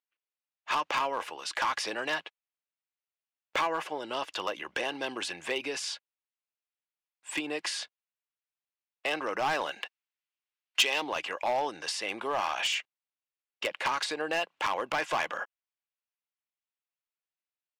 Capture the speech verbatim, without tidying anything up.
How powerful is Cox Internet? Powerful enough to let your band members in Vegas, Phoenix, and Rhode Island jam like you're all in the same garage. Get Cox Internet powered by fiber.